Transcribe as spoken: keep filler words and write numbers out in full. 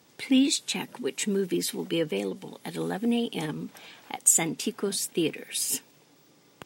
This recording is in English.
Please check which movies will be available at eleven a.m. at Santikos Theaters.